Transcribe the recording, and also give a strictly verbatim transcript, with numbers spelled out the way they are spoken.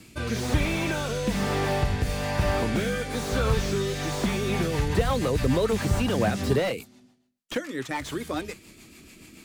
Casino. America's Social Casino. Download the Moto Casino app today. Turn your tax refund